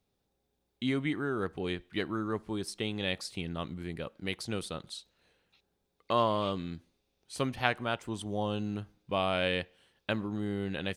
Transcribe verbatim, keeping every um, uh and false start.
You beat Rhea Ripley, yet Rhea Ripley is staying in N X T and not moving up. Makes no sense. Um, some tag match was won by Ember Moon and I